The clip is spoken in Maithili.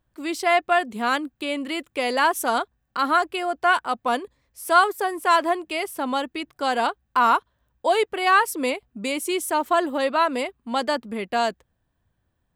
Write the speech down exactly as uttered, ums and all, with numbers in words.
विषय पर ध्यान केन्द्रित कयलासँ अहाँकेँ ओतय अपन सभ संसाधनकेँ समर्पित करय आ ओहि प्रयासमे बेसी सफल होयबामे मदति भेटत।